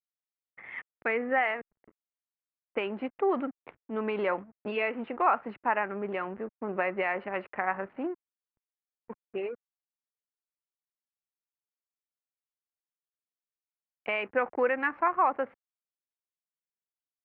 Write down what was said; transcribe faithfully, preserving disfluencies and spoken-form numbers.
Pois é, tem de tudo no milhão. E a gente gosta de parar no milhão, viu? Quando vai viajar de carro assim. Porque é, e procura na sua rota